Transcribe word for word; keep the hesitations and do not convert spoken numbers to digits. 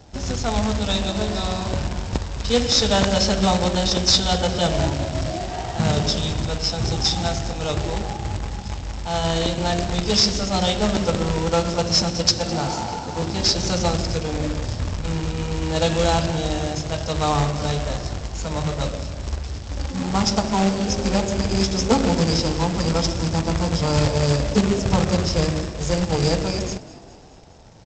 Z samochodu rajdowego pierwszy raz zasiadłam w Oderze trzy lata temu, czyli w dwa tysiące trzynastym roku. Jednak mój pierwszy sezon rajdowy to był rok dwa tysiące czternasty. To był pierwszy sezon, w którym mm, regularnie startowałam w rajdach samochodowych. Masz taką inspirację jeszcze z domu wyniesioną, ponieważ twój tata także tym sportem się zajmuje. To jest